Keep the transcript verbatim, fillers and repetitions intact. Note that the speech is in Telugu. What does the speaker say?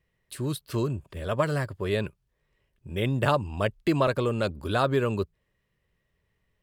చూస్తూ నిలబడలేకపోయాను. నిండా మట్టి మరకలున్న గులాబీ రంగు